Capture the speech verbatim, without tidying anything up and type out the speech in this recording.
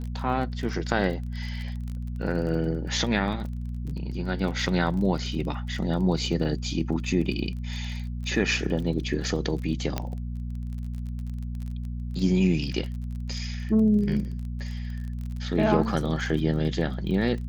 他就是在呃生涯应该叫生涯末期吧，生涯末期的几部剧里，确实的那个角色都比较阴郁一点。嗯，嗯所以有可能是因为这样，因为